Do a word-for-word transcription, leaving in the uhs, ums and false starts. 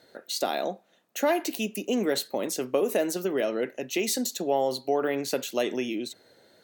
style, tried to keep the ingress points of both ends of the railroad adjacent to walls bordering such lightly used.